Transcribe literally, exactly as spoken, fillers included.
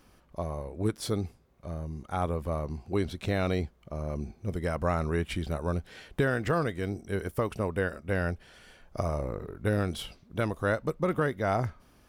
uh, Whitson um, out of um, Williamson County. Um, another guy, Brian Rich, he's not running. Darren Jernigan, if folks know Darren, Darren, uh, Darren's Democrat, but but a great guy.